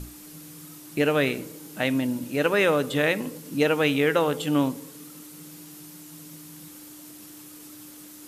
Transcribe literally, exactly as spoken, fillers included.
ఇరవై I mean ఇరవై అధ్యాయం ఇరవై ఏడో వచనం,